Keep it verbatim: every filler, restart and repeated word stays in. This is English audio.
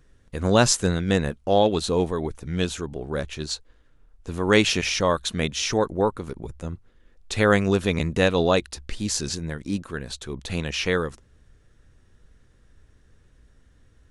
In less than a minute all was over with the miserable wretches. The voracious sharks made short work of it with them, tearing living and dead alike to pieces in their eagerness to obtain a share of them.